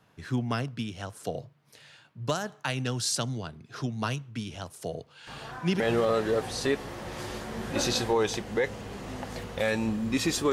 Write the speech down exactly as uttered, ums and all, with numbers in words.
who might be helpful but I know someone who might be helpful Manual, you have seat. This is for seat back and this is for